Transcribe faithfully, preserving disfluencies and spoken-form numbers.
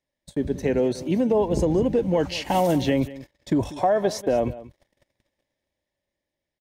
sweet potatoes, even though it was a little bit more challenging to harvest them,